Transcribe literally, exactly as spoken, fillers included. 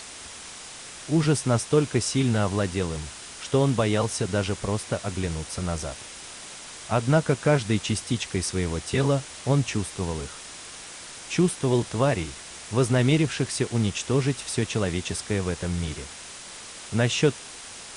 Ужас настолько сильно овладел им, что он боялся даже просто оглянуться назад. Однако каждой частичкой своего тела он чувствовал их. Чувствовал тварей, вознамерившихся уничтожить все человеческое в этом мире. Насчет